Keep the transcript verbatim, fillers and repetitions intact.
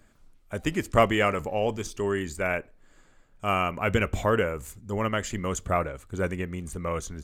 I think it's probably out of all the stories that um, I've been a part of, the one I'm actually most proud of, because I think it means the most, and